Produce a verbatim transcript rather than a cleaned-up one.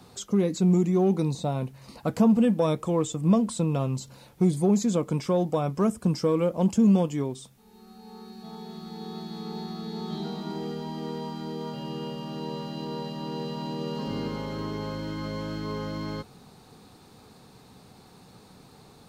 creates a moody organ sound, accompanied by a chorus of monks and nuns, whose voices are controlled by a breath controller on two modules.